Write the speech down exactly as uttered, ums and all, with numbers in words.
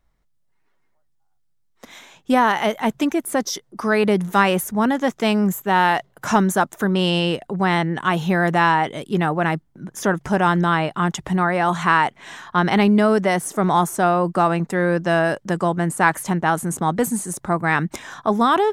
Yeah, I, I think it's such great advice. One of the things that comes up for me when I hear that, you know, when I sort of put on my entrepreneurial hat, um, and I know this from also going through the the Goldman Sachs ten thousand Small Businesses program, a lot of